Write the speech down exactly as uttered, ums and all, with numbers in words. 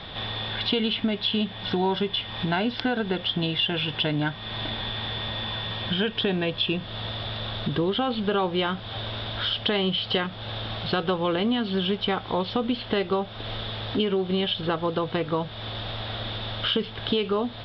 chcieliśmy Ci złożyć najserdeczniejsze życzenia. Życzymy Ci dużo zdrowia, szczęścia, zadowolenia z życia osobistego i również zawodowego. Wszystkiego,